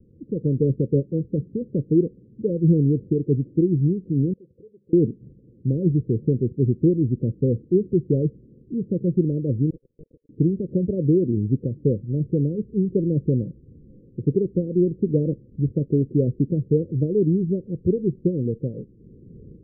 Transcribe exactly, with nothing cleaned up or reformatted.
O que acontece até esta sexta-feira deve reunir cerca de três mil e quinhentos produtores, mais de sessenta expositores de cafés especiais e está confirmada a vinda de trinta compradores de café nacionais e internacionais. O secretário Ercigara destacou que a Cicafé valoriza a produção local.